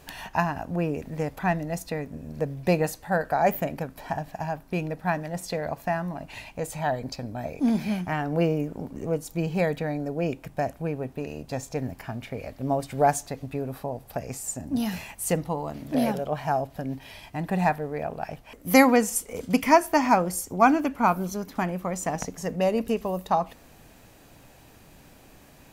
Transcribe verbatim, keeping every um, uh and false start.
Uh, we, the Prime Minister, the biggest perk, I think, of, of, of being the Prime Ministerial family is Harrington Lake. Mm-hmm. And we would be here during the week, but we would be just in the country at the most rustic, beautiful place, and yeah. simple and very yeah. little help, and, and could have a real life. There was, because the house, one of the problems with twenty-four Sussex that many people have talked